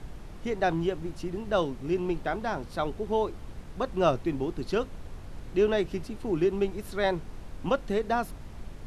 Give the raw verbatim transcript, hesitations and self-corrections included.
hiện đảm nhiệm vị trí đứng đầu Liên minh tám đảng trong Quốc hội, bất ngờ tuyên bố từ chức. Điều này khiến chính phủ Liên minh Israel mất thế đa